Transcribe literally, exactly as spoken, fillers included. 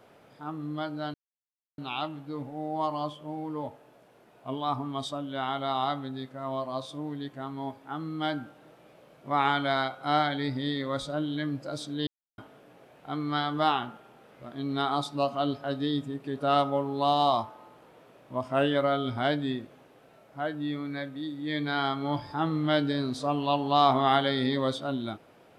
محمدًا عبده ورسوله. اللهم صل على عبدك ورسولك محمد وعلى آله وسلم تسليما. أما بعد، فإن أصدق الحديث كتاب الله، وخير الهدي هدي نبينا محمد صلى الله عليه وسلم،